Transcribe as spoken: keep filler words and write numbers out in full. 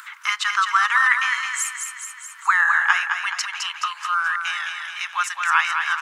edge of the letter is where I went to paint over and it wasn't dry enough.